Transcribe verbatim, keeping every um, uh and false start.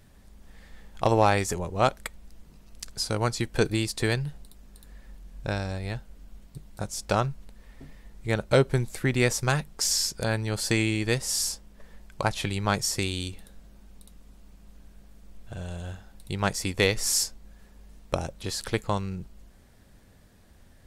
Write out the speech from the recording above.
Otherwise it won't work. So once you've put these two in, uh, yeah, that's done. You're going to open three D S Max and you'll see this. Well, actually you might see uh, you might see this, but just click on